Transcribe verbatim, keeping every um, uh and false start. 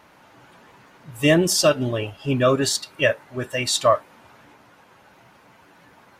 Then suddenly he noticed it with a start.